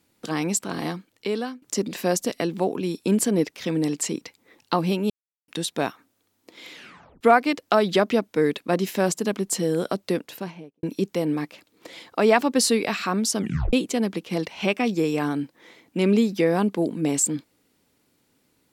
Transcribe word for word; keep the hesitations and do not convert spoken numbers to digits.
drengestreger eller til den første alvorlige internetkriminalitet, afhængig af, du spørger. Rocket og YopYopBird var de første, der blev taget og dømt for hacking i Danmark. Og jeg får besøg af ham, som i medierne blev kaldt hackerjægeren, nemlig Jørgen Bo Madsen.